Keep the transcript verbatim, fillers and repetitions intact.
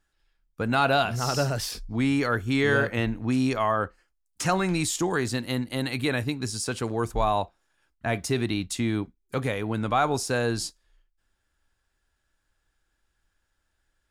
But not us. Not us. We are here yeah. and we are telling these stories. And, and, and again, I think this is such a worthwhile activity to, okay, when the Bible says,